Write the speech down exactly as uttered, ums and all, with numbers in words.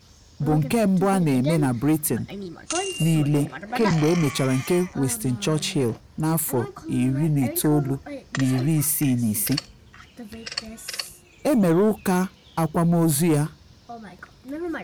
bụ nke mbụ a na-eme na Britain niile kemgbe emechara nke Winston Churchill n'afọ iri na itoolu na iri isii na ise. E mere ụka akwamozu ya